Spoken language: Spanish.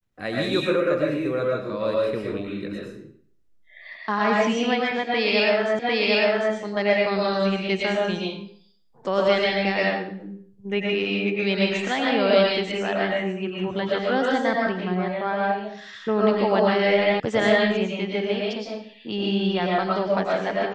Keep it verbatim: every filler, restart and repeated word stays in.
Ahí yo creo que a ti sí te hubiera tocado de que bullying y así. Ay, sí, imagínate llegar a, llegar a la secundaria con unos dientes así, todos bien acá, de que bien extraño, y obviamente se iban a recibir burlas. Yo creo hasta en la primaria todavía, lo único bueno era, pues eran mis dientes de leche, y ya cuando pasé a la